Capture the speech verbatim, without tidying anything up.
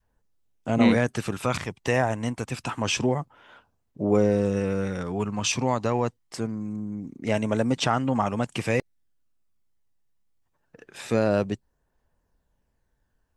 انا امم. وقعت في الفخ بتاع ان انت تفتح مشروع و... والمشروع دوت م، يعني ما لمتش عنه معلومات كفاية. فبت...